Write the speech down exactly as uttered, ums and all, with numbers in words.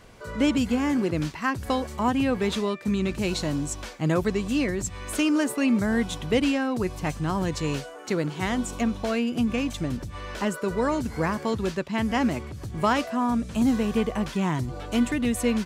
They began with impactful audiovisual communications and over the years seamlessly merged video with technology to enhance employee engagement. As the world grappled with the pandemic, Vycom innovated again, introducing